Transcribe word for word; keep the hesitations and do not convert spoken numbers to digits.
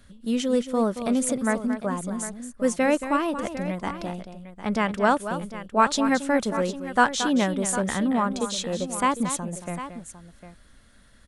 usually full of innocent mirth and gladness, was very quiet at dinner that day, and Aunt Wealthy, watching her furtively, thought she noticed an unwonted shade of sadness on the fair.